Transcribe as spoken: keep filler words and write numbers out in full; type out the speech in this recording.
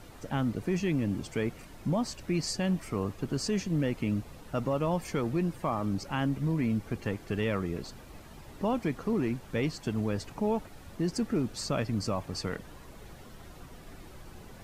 and the fishing industry must be central to decision-making about offshore wind farms and marine protected areas. Padraig Cooley, based in West Cork, is the group's sightings officer.